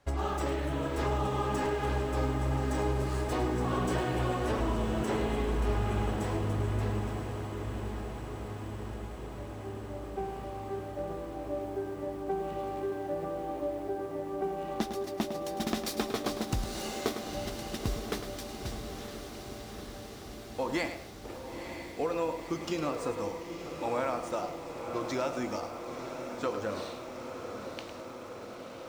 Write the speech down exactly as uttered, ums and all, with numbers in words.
ゲン、俺の腹筋の厚さとお前の厚さどっちが厚いか勝負しよう。